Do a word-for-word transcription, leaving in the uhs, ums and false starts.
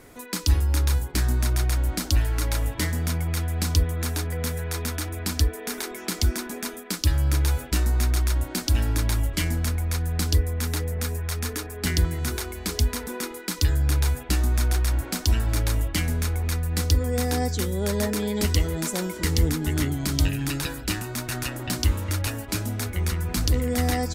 Jula mina kalan sanfuni.